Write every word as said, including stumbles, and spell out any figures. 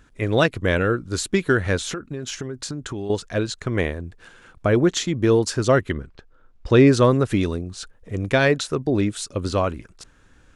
In like manner, the speaker has certain instruments and tools at his command by which he builds his argument, plays on the feelings, and guides the beliefs of his audience.